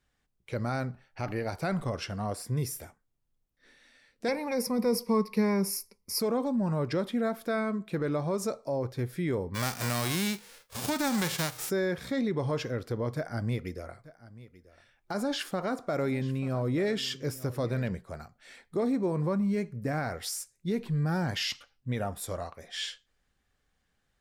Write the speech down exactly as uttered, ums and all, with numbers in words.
که من حقیقتاً کارشناس نیستم. در این قسمت از پادکست سراغ مناجاتی رفتم که به لحاظ عاطفی و معنایی خودم به شخصه خیلی باهاش ارتباط عمیقی دارم. ازش فقط برای نیایش استفاده نمی کنم. گاهی به عنوان یک درس، یک مشق میرم سراغش.